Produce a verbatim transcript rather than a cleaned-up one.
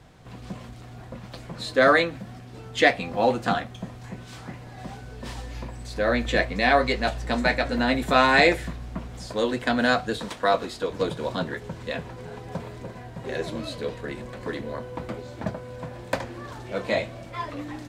Stirring, checking all the time. Stirring, checking. Now we're getting up to come back up to ninety-five. Slowly coming up. This one's probably still close to one hundred. Yeah. Yeah, this one's still pretty pretty warm. Okay.